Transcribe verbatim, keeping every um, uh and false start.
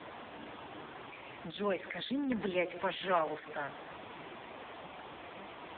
Джой, скажи мне, блядь, пожалуйста.